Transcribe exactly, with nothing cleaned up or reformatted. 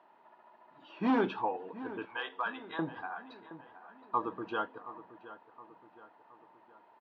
huge hole had been made by the impact of the projectile.